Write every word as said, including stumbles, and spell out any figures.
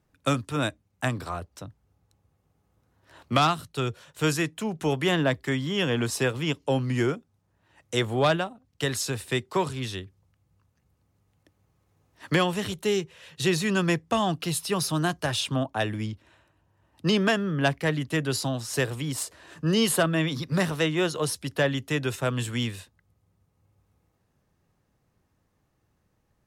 un peu ingrate. Marthe faisait tout pour bien l'accueillir et le servir au mieux, et voilà qu'elle se fait corriger. Mais en vérité, Jésus ne met pas en question son attachement à lui, ni même la qualité de son service, ni sa merveilleuse hospitalité de femme juive.